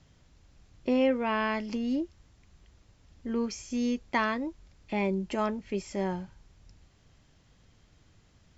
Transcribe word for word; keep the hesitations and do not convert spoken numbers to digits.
A Ramli Lucy Tan and John Fraser